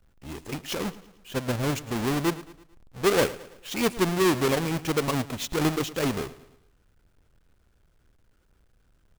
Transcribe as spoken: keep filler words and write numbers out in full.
"Do you think so?" said the host, bewildered. "Boy, see if the mule belonging to the monkey's still in the stable."